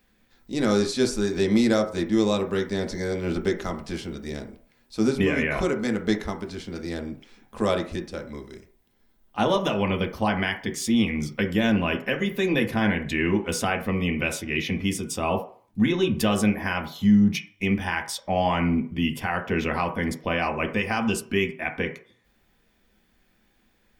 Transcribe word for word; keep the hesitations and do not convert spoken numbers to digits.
you know, it's just they, they meet up, they do a lot of breakdancing, and then there's a big competition at the end. So this movie yeah, yeah. could have been a big competition at the end, Karate Kid type movie. I love that one of the climactic scenes, again, like everything they kind of do, aside from the investigation piece itself, really doesn't have huge impacts on the characters or how things play out. Like they have this big epic